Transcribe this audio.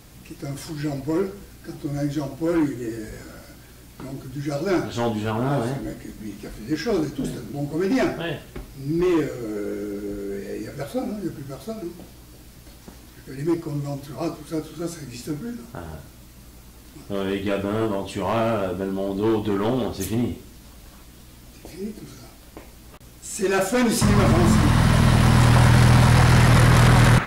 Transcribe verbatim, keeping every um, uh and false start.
qui est un fou Jean-Paul. Quand on a Jean-Paul, il est euh, donc du Jardin. Jean du Jardin, oui. C'est un mec qui a fait des choses et tout, c'est un bon comédien. Ouais. Mais euh, il n'y a personne, il hein, n'y a plus personne. Hein. Les mecs comme Ventura, tout ça, tout ça, ça n'existe plus. Ah. Euh, les Gabin, Ventura, Belmondo, Delon, c'est fini. C'est fini tout ça. C'est la fin du cinéma français.